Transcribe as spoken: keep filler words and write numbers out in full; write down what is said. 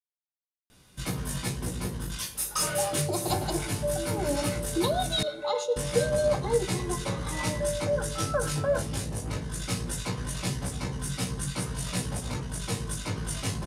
Maybe I should bring you a lullaby.